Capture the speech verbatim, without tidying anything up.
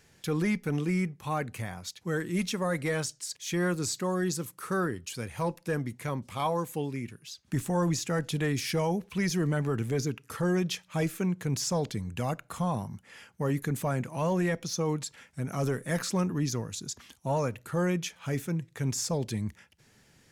to Leap and Lead podcast, where each of our guests share the stories of courage that helped them become powerful leaders. Before we start today's show, please remember to visit courage dash consulting dot com, where you can find all the episodes and other excellent resources, all at courage dash consulting dot com.